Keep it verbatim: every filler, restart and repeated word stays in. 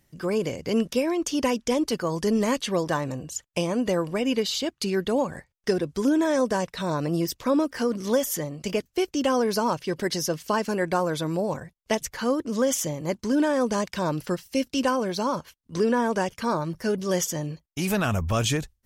graded and guaranteed identical to natural diamonds. And they're ready to ship to your door. Go to Blue Nile dot com and use promo code LISTEN to get fifty dollars off your purchase of five hundred dollars or more. That's code LISTEN at Blue Nile dot com for fifty dollars off. Blue Nile dot com, code LISTEN. Even on a budget,